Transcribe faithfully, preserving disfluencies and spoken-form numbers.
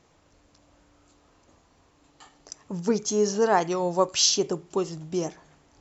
выйти из радио вообще тупой сбер